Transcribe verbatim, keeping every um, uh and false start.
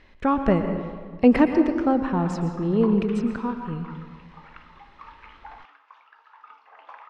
Drop it, and come to the clubhouse with me and get some coffee.